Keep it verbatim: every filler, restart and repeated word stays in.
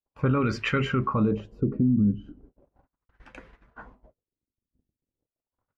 Fellow des Churchill College zu Cambridge.